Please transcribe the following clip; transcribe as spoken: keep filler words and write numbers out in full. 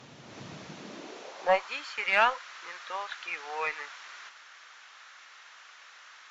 найди сериал ментовские войны.